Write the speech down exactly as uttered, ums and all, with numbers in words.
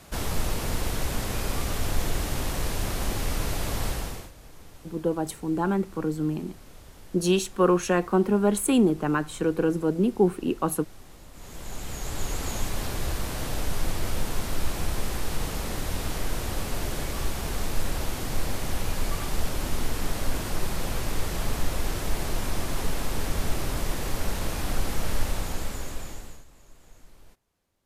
budować fundament porozumienia. Dziś poruszę kontrowersyjny temat wśród rozwodników i osób